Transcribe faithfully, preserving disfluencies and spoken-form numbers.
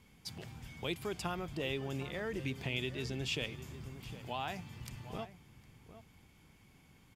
Wait for a time of day when the area to be painted is in the shade. Why? Well,